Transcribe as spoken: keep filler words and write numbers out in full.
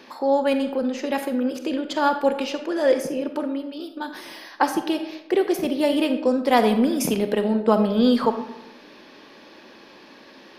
joven y cuando yo era feminista y luchaba porque yo pueda decidir por mí misma. Así que creo que sería ir en contra de mí si le pregunto a mi hijo